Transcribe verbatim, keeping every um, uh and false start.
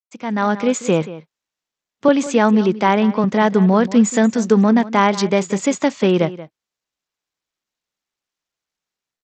Esse canal a crescer. Policial militar é encontrado morto em Santos Dumont na tarde desta sexta-feira.